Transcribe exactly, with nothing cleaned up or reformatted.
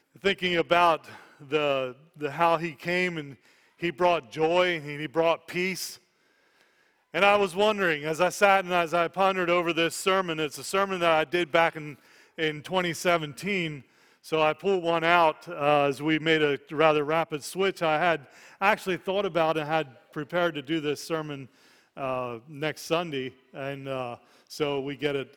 Thinking about the, the how he came and he brought joy and he brought peace. And I was wondering, as I sat and as I pondered over this sermon, it's a sermon that I did back in, in twenty seventeen. So I pulled one out uh, as we made a rather rapid switch. I had actually thought about and had prepared to do this sermon uh, next Sunday. And uh, so we get it